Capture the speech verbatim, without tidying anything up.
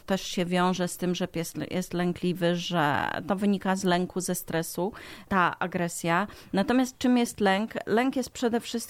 też się wiąże z tym, że pies jest lękliwy, że to wynika z lęku, ze stresu, ta agresja. Natomiast czym jest lęk? Lęk jest przede wszystkim